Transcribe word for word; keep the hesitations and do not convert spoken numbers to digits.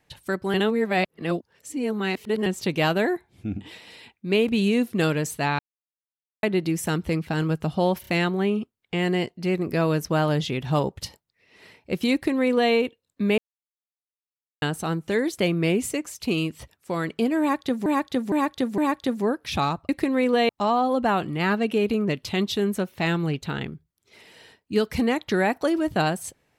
for Plan Over Your Weight, no, seeing my fitness together. Maybe you've noticed that. I tried to do something fun with the whole family, and it didn't go as well as you'd hoped. If you can relate, maybe join us on Thursday, May sixteenth for an interactive, interactive, interactive, interactive workshop. You can relate all about navigating the tensions of family time. You'll connect directly with us